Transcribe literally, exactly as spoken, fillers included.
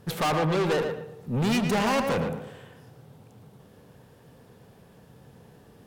It's probably that need to happen.